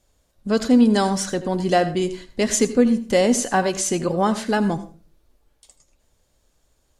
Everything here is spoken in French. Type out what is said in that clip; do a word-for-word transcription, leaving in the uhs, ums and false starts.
Votre Éminence, répondit l'abbé, perd ses politesses avec ses groins flamands.